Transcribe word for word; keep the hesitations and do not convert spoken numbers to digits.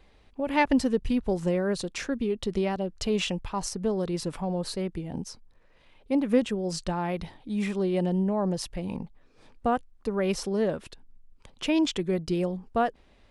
What happened to the people there is a tribute to the adaptation possibilities of Homo sapiens. Individuals died, usually in enormous pain, but the race lived. Changed a good deal, but